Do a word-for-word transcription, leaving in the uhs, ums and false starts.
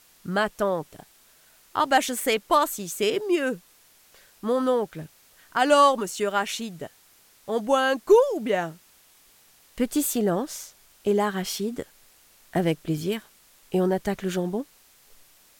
Ma tante. Ah ben je sais pas si c'est mieux. Mon oncle. Alors, monsieur Rachid, on boit un coup ou bien? Petit silence, et là Rachid. Avec plaisir. Et on attaque le jambon?